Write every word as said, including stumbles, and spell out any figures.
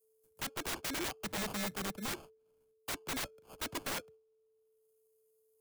ポッドキャストでお楽しみいただけます。